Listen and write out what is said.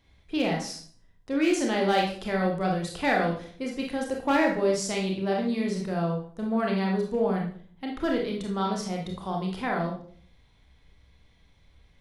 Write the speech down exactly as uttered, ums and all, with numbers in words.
P S The reason I like Carol Brothers' Carol is because the choir boys sang it eleven years ago, the morning I was born, and put it into Mama's head to call me Carol.